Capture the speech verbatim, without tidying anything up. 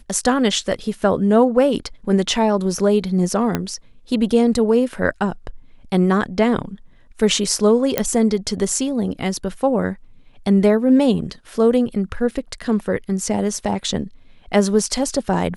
Astonished that he felt no weight when the child was laid in his arms, he began to wave her up, and not down, for she slowly ascended to the ceiling as before, and there remained, floating in perfect comfort and satisfaction, as was testified